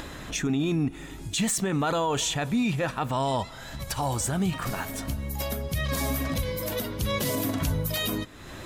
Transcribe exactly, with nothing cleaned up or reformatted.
چنین جسم مرا شبیه هوا تازه می کند.